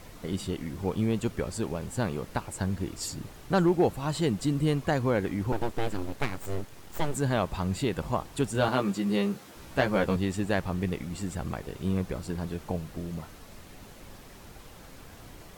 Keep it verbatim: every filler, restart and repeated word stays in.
一些渔获，因为就表示晚上有大餐可以吃。那如果发现今天带回来的渔获都非常的大只，甚至还有螃蟹的话，就知道他们今天带回来的东西是在旁边的鱼市场买的，因为表示他就公估嘛。